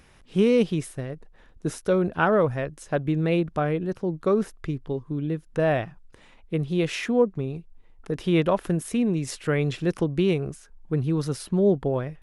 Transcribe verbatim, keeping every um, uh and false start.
Here, he said, the stone arrowheads had been made by little ghost people who lived there, and he assured me that he had often seen these strange little beings when he was a small boy.